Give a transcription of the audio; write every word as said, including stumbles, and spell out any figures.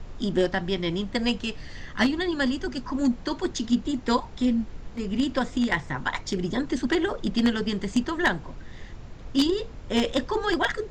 y veo también en internet que hay un animalito que es como un topo chiquitito, que es negrito así, azabache, brillante su pelo, y tiene los dientecitos blancos. Y eh, es como igual que un